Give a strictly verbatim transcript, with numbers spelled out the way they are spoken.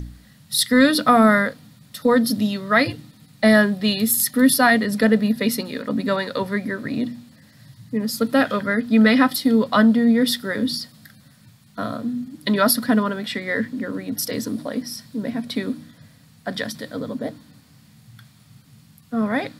Screws are towards the right, and the screw side is going to be facing you. It'll be going over your reed. You're going to slip that over. You may have to undo your screws, um, and you also kind of want to make sure your, your reed stays in place. You may have to adjust it a little bit. Alright,